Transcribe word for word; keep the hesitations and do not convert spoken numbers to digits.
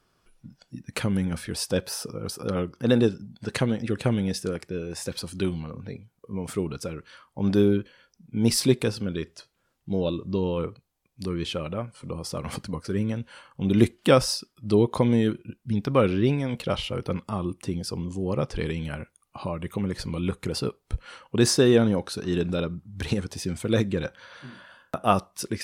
the coming of your steps, eller det, the coming, your coming is the, like the steps of doom eller någonting, om Frodet, så här, om du misslyckas med ditt mål, då, då är vi körda, för då har Sauron fått tillbaka ringen. Om du lyckas, då kommer ju inte bara ringen krascha, utan allting som våra tre ringar har, det kommer liksom bara luckras upp. Och det säger han ju också i det där brevet till sin förläggare, mm. att liksom,